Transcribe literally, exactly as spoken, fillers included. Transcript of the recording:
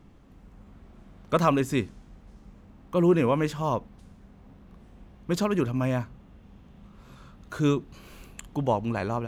ก็ทำเลยสิก็รู้เนี่ยว่าไม่ชอบไม่ชอบแล้วอยู่ทำไมอะคือกูบอกมึงหลายรอบแล้ว